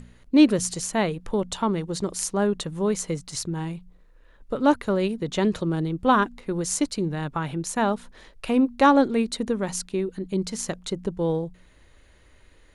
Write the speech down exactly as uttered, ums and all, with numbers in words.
Needless to say, poor Tommy was not slow to voice his dismay. But luckily the gentleman in black, who was sitting there by himself, came gallantly to the rescue and intercepted the ball.